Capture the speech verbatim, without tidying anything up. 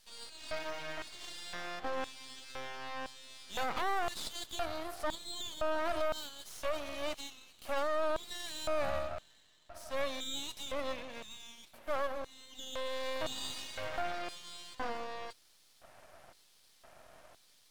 يا عاشق الفضل على سيد الكون سيد الكون